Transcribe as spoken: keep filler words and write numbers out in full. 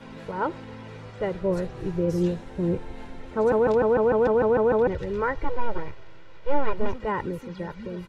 Well, said Horace, evading this point. However, remark another. You would like that, Missus Repton.